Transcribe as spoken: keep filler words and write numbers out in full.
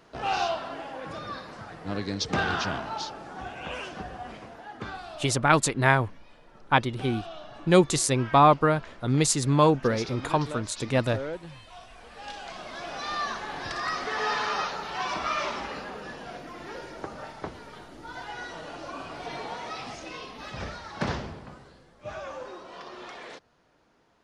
Not against Molly Jones. She's about it now, added he, noticing Barbara and Missus Mowbray in conference together.